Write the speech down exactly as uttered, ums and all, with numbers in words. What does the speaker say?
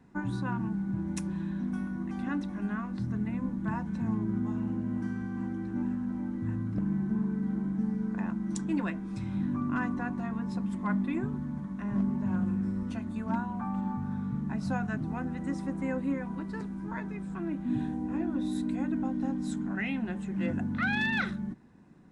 There's, um, I can't pronounce the name, Batum. Well, anyway, I thought I would subscribe to you and um, check you out. I saw that one with this video here, which is pretty funny. I was scared about that scream that you did. Ah!